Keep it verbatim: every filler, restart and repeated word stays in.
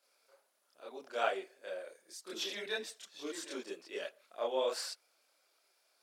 a good guy, uh, student, good student, good student. Yeah, I was